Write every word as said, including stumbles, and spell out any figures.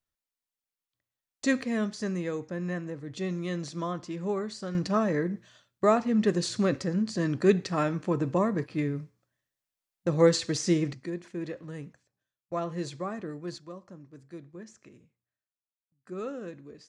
Two camps in the open, and the Virginian's Monty horse, untired, brought him to the Swintons in good time for the barbecue. The horse received good food at length, while his rider was welcomed with good whiskey. Good whiskey.